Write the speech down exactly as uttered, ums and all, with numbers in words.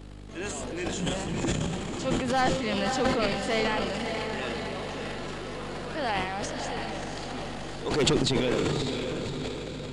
Ne düşünüyorsun? Çok güzel filmdi, çok komik, eğlendim. Bu kadar yani, başka bir şey değil. Okey, çok teşekkür ederim.